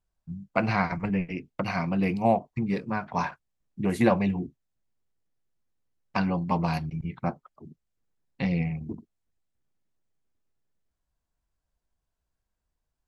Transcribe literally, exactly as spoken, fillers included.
ปัญหามันเลยปัญหามันเลยงอกขึ้นเยอะมากกว่าโดยที่เราไม่รู้อารมณ์ประมาณนี้ครับเออ